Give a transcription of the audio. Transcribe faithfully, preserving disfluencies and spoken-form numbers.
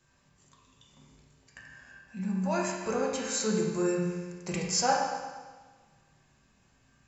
любовь против судьбы тридцать